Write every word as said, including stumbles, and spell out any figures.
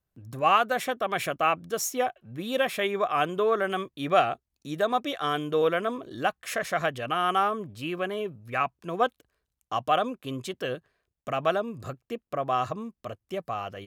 द्वादशतमशताब्दस्य वीरशैवआन्दोलनम् इव इदमपि आन्दोलनं लक्षशः जनानां जीवने व्याप्नुवत् अपरं किञ्चित् प्रबलं भक्तिप्रवाहं प्रत्यपादयत्।